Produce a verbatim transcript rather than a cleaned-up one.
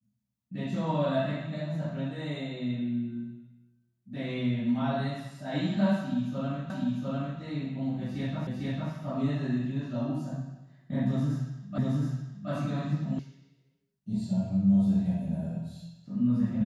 De hecho, la técnica esa se aprende de, de madres a hijas y solamente, y solamente como que ciertas, ciertas familias de delfines la usan. Entonces, entonces básicamente es como... Y son unos degenerados. Son unos degenerados.